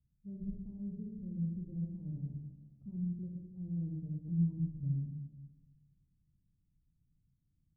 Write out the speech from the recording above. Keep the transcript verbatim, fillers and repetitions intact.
For the five returned to their hideout, conflict arising amongst them.